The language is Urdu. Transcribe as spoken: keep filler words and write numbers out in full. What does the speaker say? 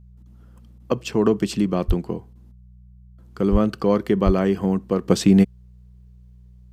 اب چھوڑو پچھلی باتوں کو۔ کلونت کور کے بالائی ہونٹ پر پسینے